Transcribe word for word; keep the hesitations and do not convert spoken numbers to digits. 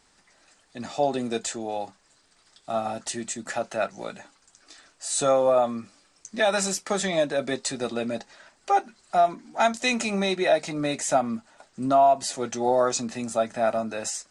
and holding the tool uh, to, to cut that wood. So um, yeah, this is pushing it a bit to the limit, but um, I'm thinking maybe I can make some knobs for drawers and things like that on this.